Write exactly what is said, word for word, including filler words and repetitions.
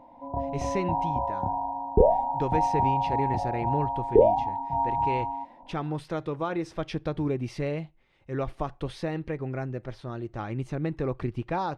e sentita dovesse vincere, io ne sarei molto felice, perché ci ha mostrato varie sfaccettature di sé e lo ha fatto sempre con grande personalità. Inizialmente l'ho criticato